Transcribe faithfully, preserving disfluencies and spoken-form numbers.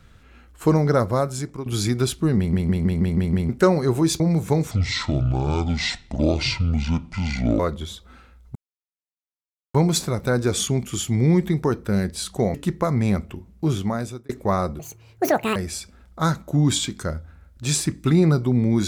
foram gravadas e produzidas por mim. Então, eu vou explicar como vão funcionar os próximos episódios. Vamos tratar de assuntos muito importantes, como equipamento, os mais adequados, os locais, a acústica, disciplina do músico,